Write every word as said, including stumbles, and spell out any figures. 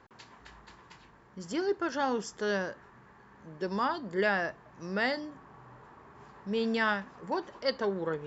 сделай пожалуйста дма для мен меня вот это уровень